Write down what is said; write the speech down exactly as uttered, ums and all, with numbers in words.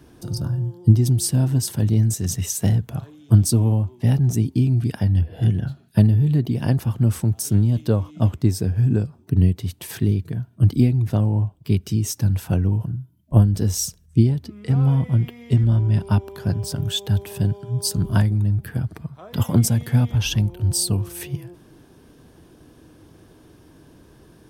zu sein. In diesem Service verlieren sie sich selber. Und so werden sie irgendwie eine Hülle. Eine Hülle, die einfach nur funktioniert, doch auch diese Hülle benötigt Pflege. Und irgendwo geht dies dann verloren. Und es wird immer und immer mehr Abgrenzung stattfinden zum eigenen Körper. Doch unser Körper schenkt uns so viel.